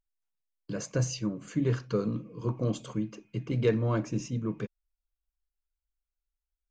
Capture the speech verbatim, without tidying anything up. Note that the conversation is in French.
La station Fullerton reconstruite est également accessible aux personnes.